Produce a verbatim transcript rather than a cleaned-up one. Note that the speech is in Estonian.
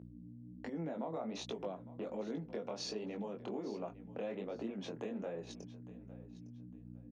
kümme magamistuba ja olümpiabasseini mõõtu ujula räägivad ilmselt enda eest.